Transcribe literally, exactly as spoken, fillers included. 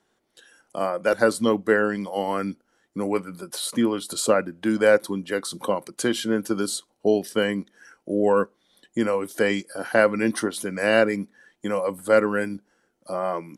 Uh, that has no bearing on, you know, whether the Steelers decide to do that to inject some competition into this whole thing, or, you know, if they have an interest in adding, you know, a veteran, um,